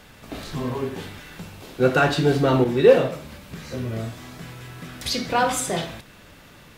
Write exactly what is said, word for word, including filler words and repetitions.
Ahoj. Natáčíme s mámou video. Jsem rád. Připrav se.